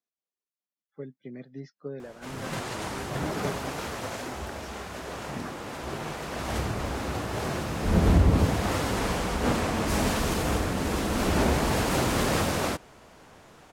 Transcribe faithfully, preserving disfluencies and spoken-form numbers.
Fue el primer disco de la banda recibió críticas